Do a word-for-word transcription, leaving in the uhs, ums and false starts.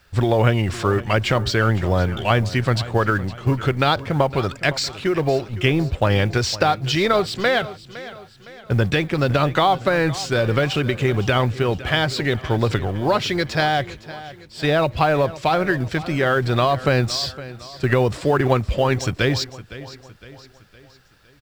For the low-hanging fruit, my chump's Aaron Glenn, Lions defensive coordinator, who could not come up with an executable game plan to stop Geno Smith. And the dink and the dunk offense that eventually became a downfield passing and prolific rushing attack. Seattle piled up five hundred fifty yards in offense to go with forty-one points that they